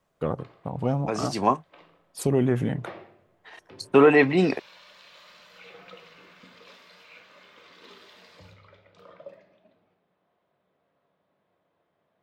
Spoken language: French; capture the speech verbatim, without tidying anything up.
Grave. Alors vraiment, Vas-y, un dis-moi. solo leveling. Solo leveling,